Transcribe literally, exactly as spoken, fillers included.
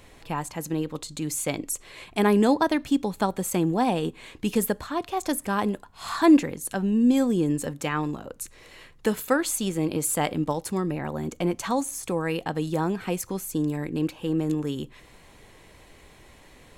podcast has been able to do since. And I know other people felt the same way because the podcast has gotten hundreds of millions of downloads. The first season is set in Baltimore, Maryland, and it tells the story of a young high school senior named Hae Min Lee.